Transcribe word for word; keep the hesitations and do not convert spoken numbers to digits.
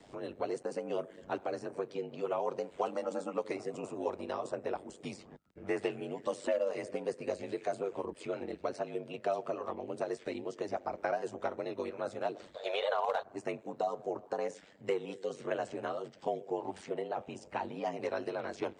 en el cual este señor, al parecer, fue quien dio la orden, o al menos eso es lo que dicen sus subordinados ante la justicia. Desde el minuto cero de esta investigación del caso de corrupción en el cual salió implicado Carlos Ramón González, pedimos que se apartara de su cargo en el gobierno nacional. Y miren ahora, está imputado por tres delitos relacionados con corrupción en la Fiscalía General de la Nación.